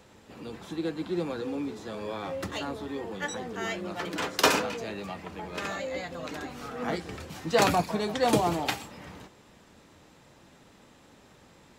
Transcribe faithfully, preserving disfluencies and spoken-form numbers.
の薬ができるまでもみじちゃんは酸素療法に入ってもらいますので、そちらで待っててください。はい、ありがとうございます。はい、じゃあまあくれぐれもあの